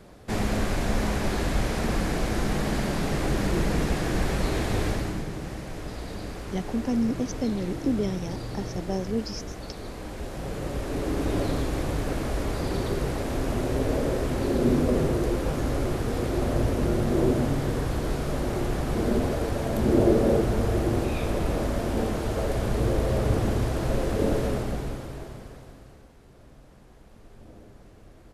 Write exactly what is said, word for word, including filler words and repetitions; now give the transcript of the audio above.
La compagnie espagnole Iberia a sa base logistique.